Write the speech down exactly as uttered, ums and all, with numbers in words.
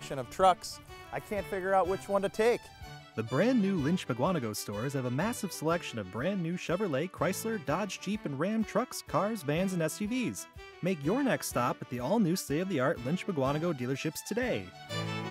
of trucks. I can't figure out which one to take. The brand new Lynch McGuanago stores have a massive selection of brand new Chevrolet, Chrysler, Dodge, Jeep, and Ram trucks, cars, vans, and S U Vs. Make your next stop at the all-new state-of-the-art Lynch McGuanago dealerships today.